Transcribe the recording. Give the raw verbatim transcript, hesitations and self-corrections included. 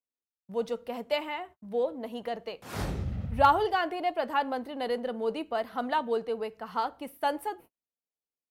वो जो कहते हैं वो नहीं करते। राहुल गांधी ने प्रधानमंत्री नरेंद्र मोदी पर हमला बोलते हुए कहा कि संसद